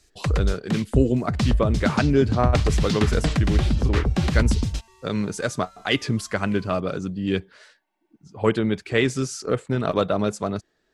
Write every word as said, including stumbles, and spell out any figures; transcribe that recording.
in einem Forum aktiv war und gehandelt hat. Das war, glaube ich, das erste Spiel, wo ich so ganz ähm, das erste Mal Items gehandelt habe. Also die heute mit Cases öffnen, aber damals waren das